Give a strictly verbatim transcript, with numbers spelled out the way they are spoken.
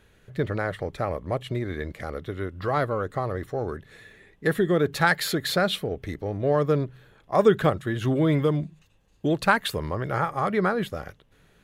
International talent, much needed in Canada to drive our economy forward. If you're going to tax successful people more than other countries wooing them will tax them, I mean, how, how do you manage that?